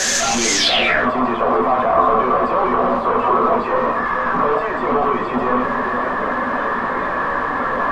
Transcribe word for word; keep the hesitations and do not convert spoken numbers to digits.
经济社会发展和对外交流所出的贡献。本届进博会期间。